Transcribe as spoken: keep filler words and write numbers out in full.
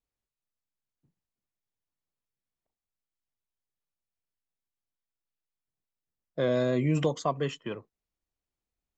Ee, yüz doksan beş diyorum.